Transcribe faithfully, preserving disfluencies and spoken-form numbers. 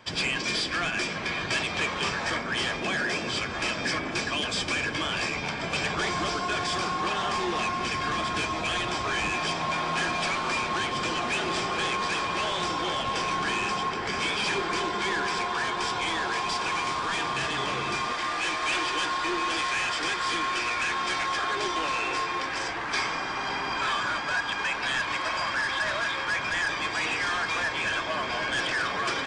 Chance to strike. Then he picked on a trucker he had wiring, sucked down a trucker we call a Spider Mike. But the great rubber duck sort of run out of luck when he crossed that flying bridge. Their chopper on the bridge full of guns and pigs. They fall in the wall on the ridge. He showed no fear as he grabbed a scare and stuck his granddaddy low. Them guns went boom and his ass went zoom and the Mac took a terminal blow. Well, how about you, big nasty? Come on there, say, listen, big nasty, we sure are glad you come on on this here run.